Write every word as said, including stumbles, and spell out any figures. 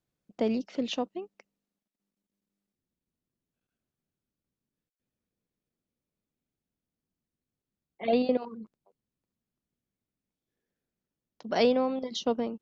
انت ليك في الشوبينج؟ اي نوع؟ طب اي نوع من الشوبينج؟